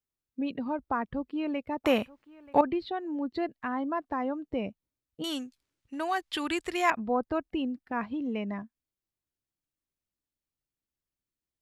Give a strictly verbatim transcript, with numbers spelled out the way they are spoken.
ᱢᱤᱫ ᱦᱚᱲ ᱯᱟᱴᱷᱚᱠᱤᱭᱟᱹ ᱞᱮᱠᱟᱛᱮ, ᱚᱰᱤᱥᱚᱱ ᱢᱩᱪᱟᱹᱫ ᱟᱭᱢᱟ ᱛᱟᱭᱚᱢ ᱛᱮ ᱤᱧ ᱱᱚᱶᱟ ᱪᱩᱨᱤᱛ ᱨᱮᱭᱟᱜ ᱵᱚᱛᱚᱨ ᱛᱤᱧ ᱠᱟᱹᱦᱤᱞ ᱞᱮᱱᱟ ᱾